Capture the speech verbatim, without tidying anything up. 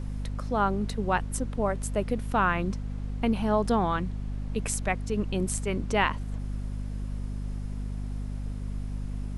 clung to what supports they could find and held on, expecting instant death.